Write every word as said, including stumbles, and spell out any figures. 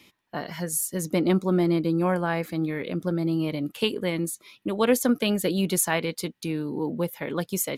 uh, has has been implemented in your life, and you're implementing it in Caitlin's. You know, what are some things that you decided to do with her? Like you said,